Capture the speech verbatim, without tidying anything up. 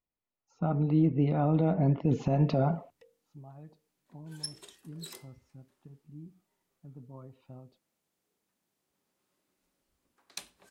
Suddenly the elder and the center smiled almost imperceptibly, and the boy felt